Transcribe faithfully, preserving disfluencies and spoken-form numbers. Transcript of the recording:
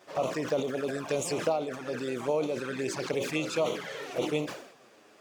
partita a livello di intensità, a livello di voglia, a livello di sacrificio e quindi